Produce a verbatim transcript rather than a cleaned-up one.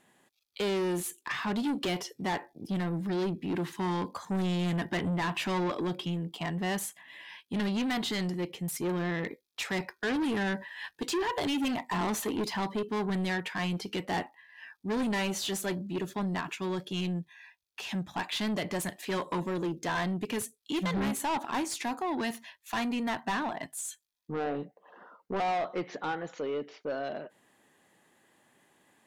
is how do you get that, you know, really beautiful, clean, but natural looking canvas? You know, you mentioned the concealer trick earlier, but do you have anything else that you tell people when they're trying to get that really nice, just like beautiful, natural looking complexion that doesn't feel overly done? Because even mm-hmm. myself, I struggle with finding that balance. Right. Well, it's honestly, it's the